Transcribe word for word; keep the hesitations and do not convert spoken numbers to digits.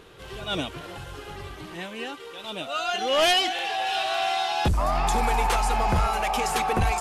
क्या नाम है आपका? मैं भैया, क्या नाम है? रोहित।